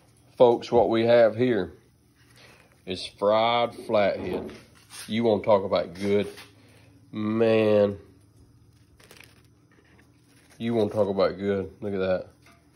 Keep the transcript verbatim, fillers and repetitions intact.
Folks, what we have here is fried flathead. You want to talk about good? Man, you want to talk about good. Look at that.